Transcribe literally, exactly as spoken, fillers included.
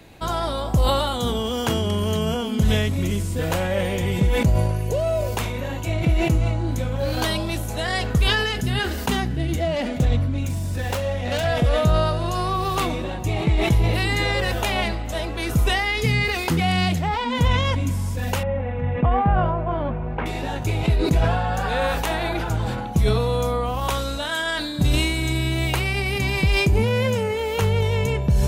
Oh, oh, oh, make me say. Again, girl. Make me say, girl, girl, girl, yeah. Make me say. Oh, again, it again. Make me say it again. Make me say. Oh, it again, girl. You're all I need.